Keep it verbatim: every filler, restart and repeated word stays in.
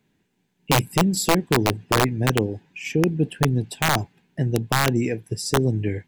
A thin circle of bright metal showed between the top and the body of the cylinder.